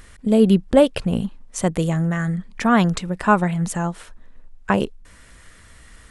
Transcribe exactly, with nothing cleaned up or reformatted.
"Lady Blakeney," said the young man, trying to recover himself. I...